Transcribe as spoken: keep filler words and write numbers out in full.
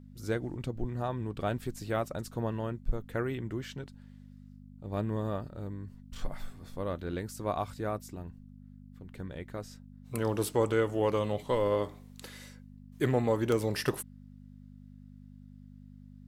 sehr gut unterbunden haben. Nur dreiundvierzig Yards, eins Komma neun per Carry im Durchschnitt. Da war nur, ähm, was war da? Der längste war acht Yards lang von Cam Akers. Ja, und das war der, wo er da noch äh, immer mal wieder so ein Stück